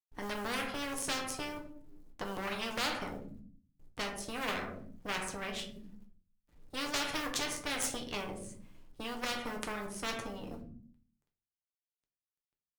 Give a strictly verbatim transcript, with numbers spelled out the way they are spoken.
And the more he insults you, the more you love him. That's your laceration. You love him just as he is. You love him for insulting you.